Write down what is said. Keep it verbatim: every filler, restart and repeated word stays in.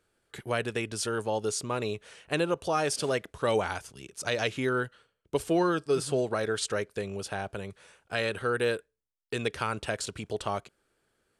Why do they deserve all this money? And it applies to like pro athletes. I, I hear before this whole writer strike thing was happening, I had heard it in the context of people talking